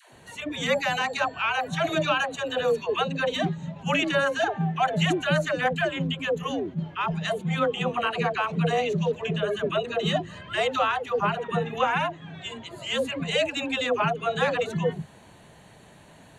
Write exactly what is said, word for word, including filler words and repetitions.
सिर्फ ये कहना कि आप आरक्षण में जो आरक्षण दे रहे हैं उसको बंद करिए पूरी तरह से, और जिस तरह से लेटरल एंट्री के थ्रू आप एसपी और डीएम बनाने का काम कर रहे हैं इसको पूरी तरह से बंद करिए। नहीं तो आज जो भारत बंद हुआ है ये सिर्फ एक दिन के लिए भारत बंद है। अगर इसको